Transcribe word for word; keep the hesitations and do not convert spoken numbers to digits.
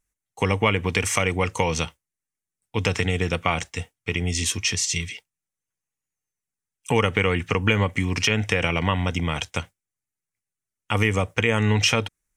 con la quale poter fare qualcosa o da tenere da parte per i mesi successivi. Ora però il problema più urgente era la mamma di Marta. Aveva preannunciato